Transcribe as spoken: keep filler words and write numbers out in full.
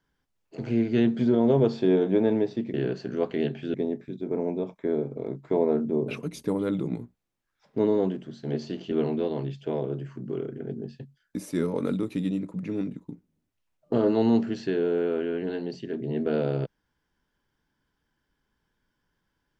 Qui a gagné le plus de ballons d'or, bah, c'est euh, Lionel Messi, qui est- c'est le joueur qui a gagné plus, de- gagné plus de ballons d'or que, euh, que Je Ronaldo. crois que c'était Ronaldo, moi. Non, non, non, du tout. C'est Messi qui est ballon d'or dans l'histoire euh, du football, euh, Lionel Messi. Et c'est euh, Ronaldo qui a gagné une Coupe du Monde, du coup. Euh, non, non plus, c'est euh, Lionel Messi, il a gagné bah,